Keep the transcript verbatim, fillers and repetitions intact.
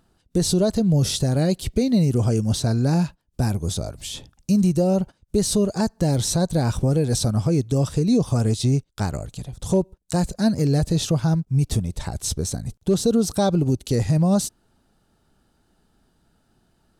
به صورت مشترک بین نیروهای مسلح برگزار میشه. این دیدار به سرعت در صدر اخبار رسانه‌های داخلی و خارجی قرار گرفت. خب قطعاً علتش رو هم میتونید حدس بزنید. دو سه روز قبل بود که حماس